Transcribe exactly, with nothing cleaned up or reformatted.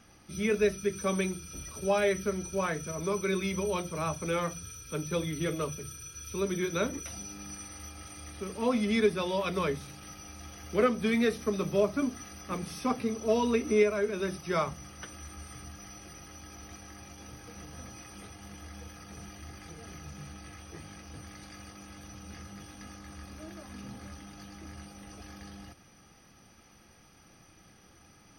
Hear this becoming quieter and quieter. I'm not going to leave it on for half an hour until you hear nothing. So let me do it now. So all you hear is a lot of noise. What I'm doing is from the bottom, I'm sucking all the air out of this jar.